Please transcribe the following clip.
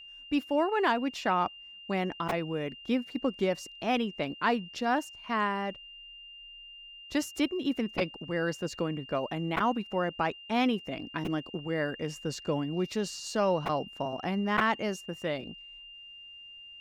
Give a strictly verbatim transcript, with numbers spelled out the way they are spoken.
Before, when I would shop, when I would give people gifts, anything, I just had, just didn't even think, where is this going to go? And now before I buy anything, I'm like, where is this going? Which is so helpful. And that is the thing.